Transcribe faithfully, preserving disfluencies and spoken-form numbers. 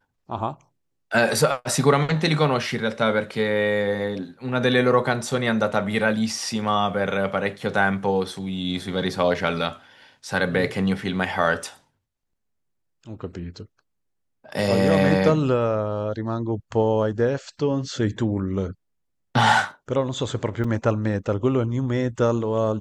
Ah, Eh, so- sicuramente li conosci in realtà perché una delle loro canzoni è andata viralissima per parecchio tempo sui, sui vari social. Sarebbe mm, Can You Feel My Heart? ho capito. No, io a Eh, metal eh, rimango un po' ai Deftones e ai Tool, però non so se è proprio metal metal, quello è new metal o